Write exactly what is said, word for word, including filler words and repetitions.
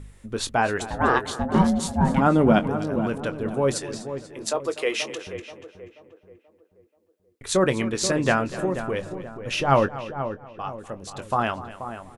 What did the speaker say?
bespatters the Greeks, bring down their weapons, and lift up their voices in supplication to him, exhorting him to send down forthwith a shower from his defilement.